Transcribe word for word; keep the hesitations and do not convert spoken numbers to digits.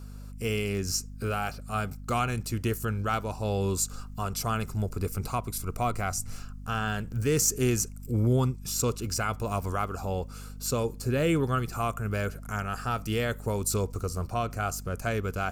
is that I've gone into different rabbit holes on trying to come up with different topics for the podcast, and this is one such example of a rabbit hole. So today we're going to be talking about, and I have the air quotes up because I'm on podcast, but I'll tell you about that,